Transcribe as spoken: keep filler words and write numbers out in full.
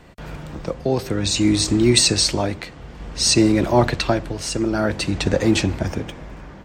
The author has used neusis like, seeing an archetypal similarity to the ancient method.